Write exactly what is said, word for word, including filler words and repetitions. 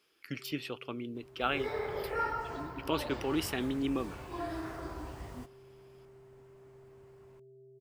cultive sur trois mille mètres carrés. Je pense que pour lui, c'est un minimum.